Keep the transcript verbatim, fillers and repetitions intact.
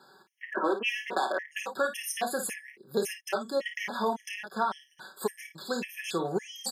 Or better, to purchase necessary, visit Dunkin at home dot com for complete rules